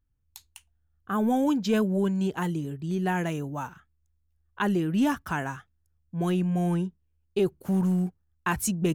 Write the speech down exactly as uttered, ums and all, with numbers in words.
Àwọn oúnjẹ wo ni a lè rí lára ẹ̀wà? A lè rí àkàrà, mọ́ínmọ́ín, èkuru àti gbẹ̀gìrì.